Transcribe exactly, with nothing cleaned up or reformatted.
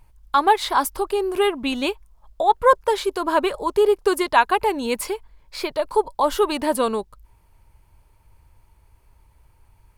আমার স্বাস্থ্যকেন্দ্রের বিলে অপ্রত্যাশিতভাবে অতিরিক্ত যে টাকাটা নিয়েছে সেটা খুব অসুবিধাজনক।